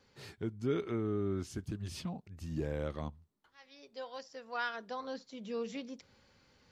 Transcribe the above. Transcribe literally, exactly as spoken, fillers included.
de euh, cette émission d'hier. Ravi de recevoir dans nos studios Judith